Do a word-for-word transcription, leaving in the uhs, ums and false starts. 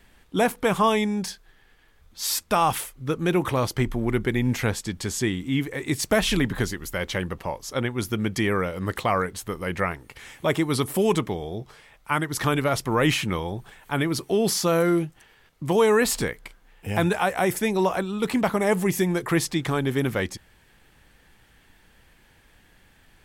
left behind stuff that middle-class people would have been interested to see, especially because it was their chamber pots and it was the Madeira and the claret that they drank. Like, it was affordable and it was kind of aspirational and it was also voyeuristic. Yeah. And I, I think, a lot, looking back on everything that Christie kind of innovated,